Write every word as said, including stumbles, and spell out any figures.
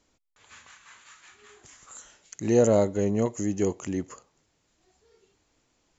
лера огонек видеоклип